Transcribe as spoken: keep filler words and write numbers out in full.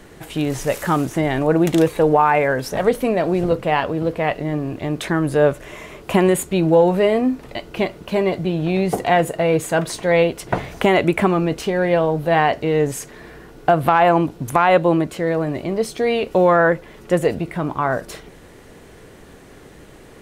Refuse that comes in. What do we do with the wires? Everything that we look at, we look at in, in terms of, can this be woven? Can, can it be used as a substrate? Can it become a material that is a vi viable material in the industry, or does it become art?